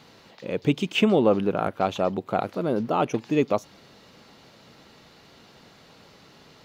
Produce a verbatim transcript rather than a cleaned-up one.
E, peki kim olabilir arkadaşlar bu karakter? Ben de daha çok direkt aslında